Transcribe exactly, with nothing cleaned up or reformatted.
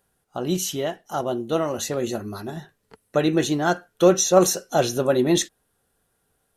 Alícia abandona la seva germana per imaginar tots els esdeveniments.